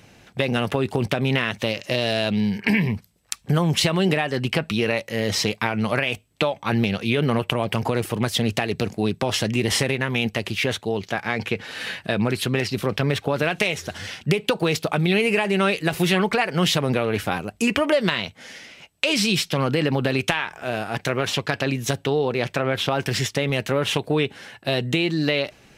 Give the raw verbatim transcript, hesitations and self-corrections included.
vengano poi contaminate, ehm, non siamo in grado di capire eh, se hanno retto, almeno io non ho trovato ancora informazioni tali per cui possa dire serenamente a chi ci ascolta, anche eh, Maurizio Melesi di fronte a me scuote la testa. Detto questo, a milioni di gradi noi la fusione nucleare non siamo in grado di farla. Il problema è: esistono delle modalità eh, attraverso catalizzatori, attraverso altri sistemi, attraverso cui eh, delle